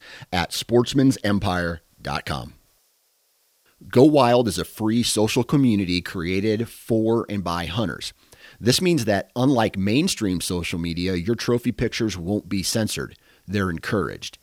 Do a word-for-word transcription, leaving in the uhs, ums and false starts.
at sportsmans empire dot com. Go Wild is a free social community created for and by hunters. This means that unlike mainstream social media, your trophy pictures won't be censored. They're encouraged.